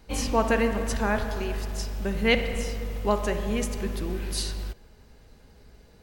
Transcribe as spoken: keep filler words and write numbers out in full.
Weet wat er in het hart leeft, begrijpt wat de geest bedoelt.